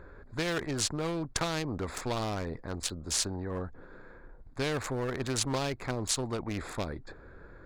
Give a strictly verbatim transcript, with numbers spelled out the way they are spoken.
"There is no time to fly," answered the Signor. "Therefore it is my counsel that we fight.